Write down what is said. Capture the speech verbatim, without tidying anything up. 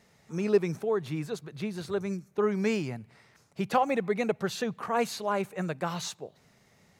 me living for Jesus, but Jesus living through me. And He taught me to begin to pursue Christ's life in the gospel.